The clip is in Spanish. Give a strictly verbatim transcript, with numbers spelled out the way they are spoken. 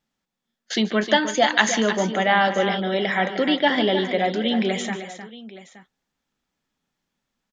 Su importancia ha sido comparada con las novelas artúricas de la literatura inglesa.